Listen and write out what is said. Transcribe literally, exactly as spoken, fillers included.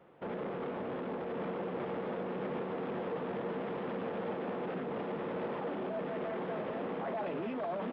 I got a Hilo.